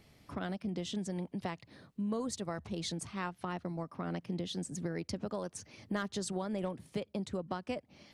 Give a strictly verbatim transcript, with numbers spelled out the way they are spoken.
chronic conditions. And in fact, most of our patients have five or more chronic conditions. It's very typical. It's not just one. They don't fit into a bucket.